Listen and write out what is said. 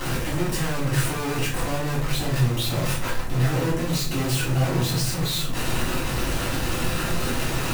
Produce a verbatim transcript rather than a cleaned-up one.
In the town before which Cromwell presented himself, and never opened his gates without resistance.